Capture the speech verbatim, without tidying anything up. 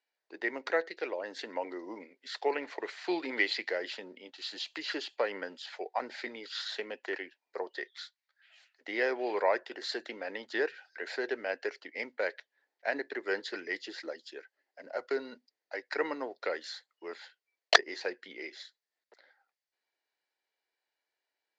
The Democratic Alliance in Mangaung is calling for a full investigation into suspicious payments for unfinished cemetery projects. The D A will write to the city manager, refer the matter to M PAC and the provincial legislature, and open a criminal case with the S A P S.